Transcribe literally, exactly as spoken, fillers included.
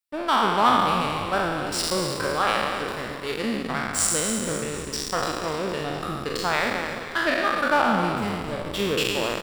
Not one let me spoon Goliath and the inborn slender is particularly uncouth attire. I had not forgotten the example of the Jewish boy.